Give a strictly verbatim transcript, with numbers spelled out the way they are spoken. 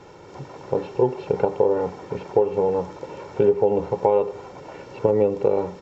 конструкция, которая использована в телефонных аппаратах с момента